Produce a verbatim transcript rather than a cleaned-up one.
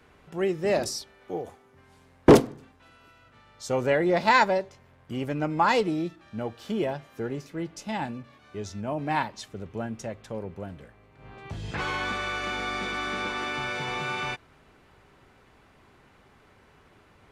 breathe this. Ooh. So there you have it. Even the mighty Nokia thirty-three ten is no match for the Blendtec Total Blender.